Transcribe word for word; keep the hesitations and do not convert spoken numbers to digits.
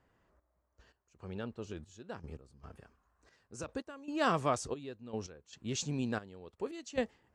Przypominam, to Żyd z Żydami rozmawia. Zapytam ja was o jedną rzecz. Jeśli mi na nią odpowiecie,